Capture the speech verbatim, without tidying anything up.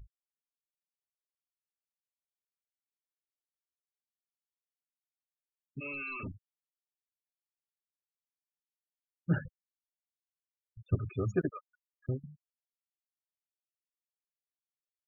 うん。ちょっと気をつけてください。